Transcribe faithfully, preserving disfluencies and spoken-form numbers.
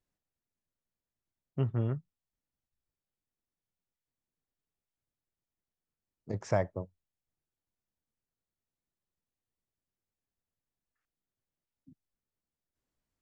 Ujú, exacto.